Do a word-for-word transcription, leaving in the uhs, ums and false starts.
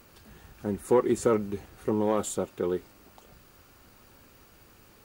and forty-third from the last certainly.